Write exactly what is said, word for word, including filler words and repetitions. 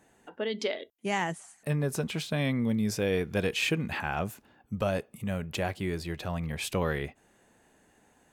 but it did. Yes. And it's interesting when you say that it shouldn't have, but, you know, Jackie, as you're telling your story,